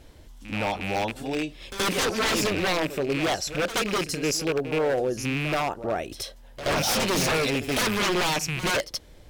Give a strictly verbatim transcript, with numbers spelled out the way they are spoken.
not wrongfully? If it wasn't wrongfully, yes. What they did to this little girl is not right. And she deserves every last bit